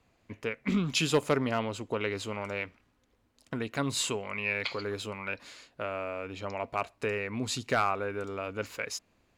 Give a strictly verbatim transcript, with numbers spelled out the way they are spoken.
ci soffermiamo su quelle che sono le, le canzoni e quelle che sono le, uh, diciamo, la parte musicale del, del festival.